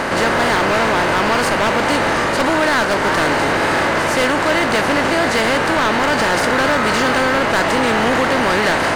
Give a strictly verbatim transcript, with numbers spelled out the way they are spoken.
झील आमर सभापति सब आग को था तेणुक डेफिनेटली जेहेतु आमर झारसुगुड़ार विजु जनता दल प्रार्थी मुझे गोटे महिला